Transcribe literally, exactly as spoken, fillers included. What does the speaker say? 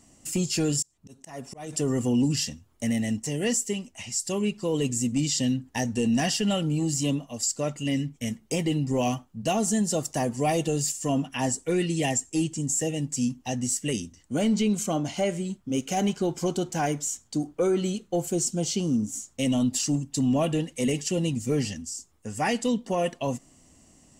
features the typewriter revolution and an interesting historical exhibition at the National Museum of Scotland in Edinburgh. Dozens of typewriters from as early as eighteen seventy are displayed, ranging from heavy mechanical prototypes to early office machines and on through to modern electronic versions. A vital part of